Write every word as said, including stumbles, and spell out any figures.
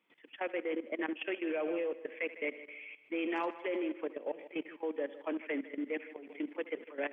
to travel, and, and I'm sure you're aware of the fact that they're now planning for the all-stakeholders conference, and therefore it's important for us